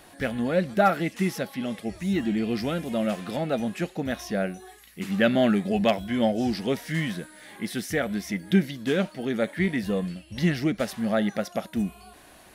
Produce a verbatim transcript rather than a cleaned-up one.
Père Noël d'arrêter sa philanthropie et de les rejoindre dans leur grande aventure commerciale. Évidemment, le gros barbu en rouge refuse et se sert de ses deux videurs pour évacuer les hommes. Bien joué Passe-Muraille et Passe-Partout.